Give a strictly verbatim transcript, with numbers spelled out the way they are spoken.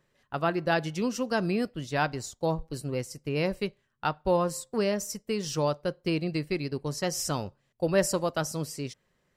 a validade de um julgamento de habeas corpus no S T F após o S T J ter indeferido concessão. Como essa votação seja